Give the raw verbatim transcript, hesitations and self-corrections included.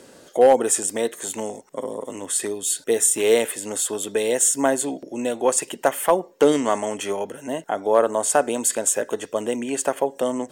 cobra esses métricos no, uh, nos seus P S Fs, nas suas U B S, mas o, o negócio é que está faltando a mão de obra, né? Agora nós sabemos que nessa época de pandemia está faltando